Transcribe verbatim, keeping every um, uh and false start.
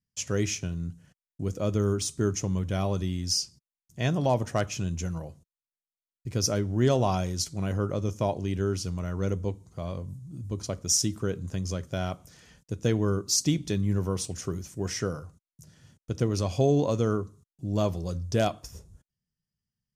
with other spiritual modalities and the law of attraction in general. Because I realized when I heard other thought leaders and when I read a book, uh, books like The Secret and things like that, that they were steeped in universal truth for sure. But there was a whole other level, a depth